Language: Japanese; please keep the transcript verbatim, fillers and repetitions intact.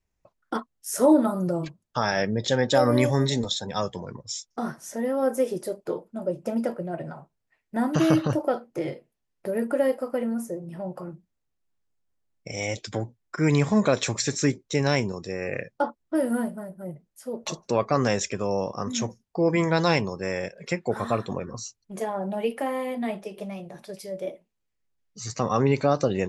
あ、そうなんだ。はい。めちゃめちゃあの日本人の舌に合うと思います。あ、それはぜひちょっと、なんか行ってみたくなるな。南米とかってどれくらいかかります日本から？えっと、僕、日本から直接行ってないので、あ、はいはいはいはい。そうちょっか。とわかんないですけど、あの直うん。行便がないので、結構かかるとあ思います。あ、じゃあ乗り換えないといけないんだ、途中で。多分アメリカあたりで